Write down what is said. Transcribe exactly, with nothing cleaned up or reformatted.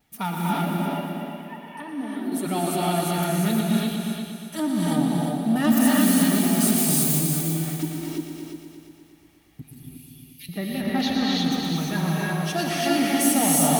فرمود اما از راز منی اما مغز دلیل خشم اومده هم شاید همین حساسه